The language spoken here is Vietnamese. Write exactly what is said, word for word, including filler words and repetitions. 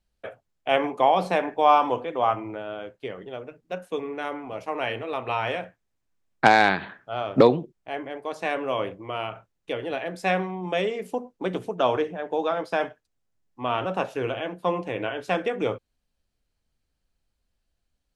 Em có xem qua một cái đoàn ờ, kiểu như là đất, đất phương Nam mà sau này nó làm lại á. À, Ờ, đúng. em em có xem rồi mà kiểu như là em xem mấy phút mấy chục phút đầu đi, em cố gắng em xem mà nó thật sự là em không thể nào em xem tiếp được.